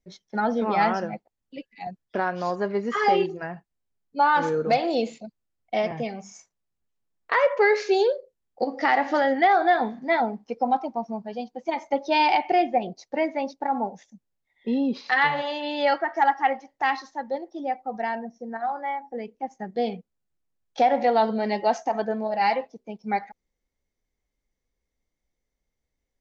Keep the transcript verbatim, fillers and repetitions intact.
Final de viagem Claro. é complicado. Pra nós é vezes seis, né? O Nossa, euro. bem isso. É É. tenso. Aí, por fim, o cara falando, não, não, não. Ficou uma tempão falando com a gente. Falei assim, ah, isso daqui é, é presente, presente pra moça. Ixi. Aí, eu com aquela cara de taxa, sabendo que ele ia cobrar no final, né? Falei, quer saber? Quero ver logo o meu negócio, tava dando horário, que tem que marcar